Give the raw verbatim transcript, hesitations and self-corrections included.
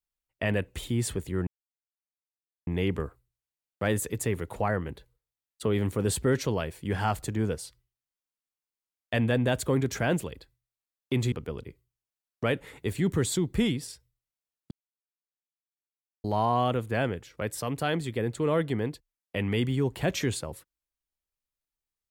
and at peace with your neighbor, right? It's, it's a requirement. So even for the spiritual life, you have to do this. And then that's going to translate into ability, right? If you pursue peace, a lot of damage, right? Sometimes you get into an argument and maybe you'll catch yourself